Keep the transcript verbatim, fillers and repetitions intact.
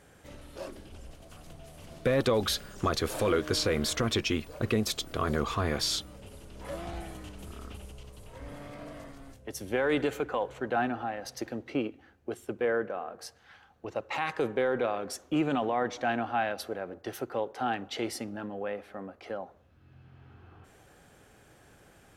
Bear dogs might have followed the same strategy against Dinohyus. It's very difficult for Dinohyus to compete with the bear dogs. With a pack of bear dogs, even a large Dinohyus would have a difficult time chasing them away from a kill.